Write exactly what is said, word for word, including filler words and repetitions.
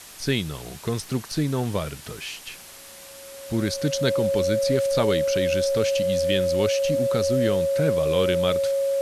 Konstrukcyjną, konstrukcyjną wartość. Purystyczne kompozycje w całej przejrzystości i zwięzłości ukazują te walory martwe.